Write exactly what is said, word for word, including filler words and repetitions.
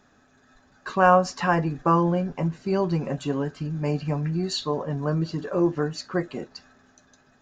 Clow's tidy bowling and fielding agility made him useful in limited overs cricket.